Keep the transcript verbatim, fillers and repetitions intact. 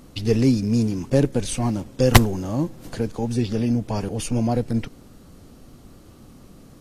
de lei minim per persoană per lună. Cred că optzeci de lei nu pare o sumă mare pentru